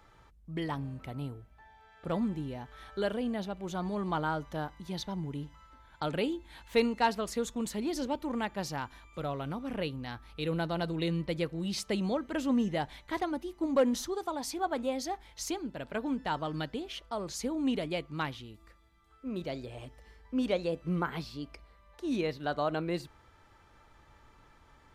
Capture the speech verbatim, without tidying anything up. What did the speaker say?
Blancaneu. Però un dia la reina es va posar molt malalta i es va morir. El rei, fent cas dels seus consellers, es va tornar a casar, però la nova reina era una dona dolenta i egoista i molt presumida. Cada matí, convençuda de la seva bellesa, sempre preguntava el mateix al seu mirallet màgic. Mirallet, mirallet màgic, qui és la dona més